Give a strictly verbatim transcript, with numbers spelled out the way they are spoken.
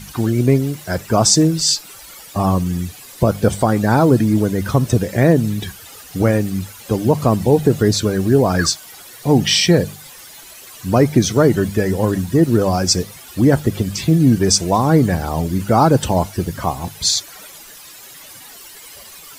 screaming at Gus is. Um, but the finality, when they come to the end, when the look on both their faces when they realize, oh shit, Mike is right, or they already did realize it, we have to continue this lie now. We've got to talk to the cops.